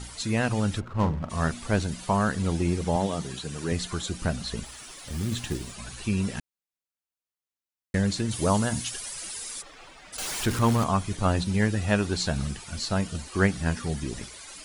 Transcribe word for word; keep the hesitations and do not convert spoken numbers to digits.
Seattle and Tacoma are at present far in the lead of all others in the race for supremacy, and these two are keen appearances well matched. Tacoma occupies near the head of the sound a site of great natural beauty.